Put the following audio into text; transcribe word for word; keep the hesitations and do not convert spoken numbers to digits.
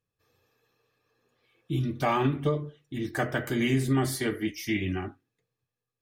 Intanto il cataclisma si avvicina.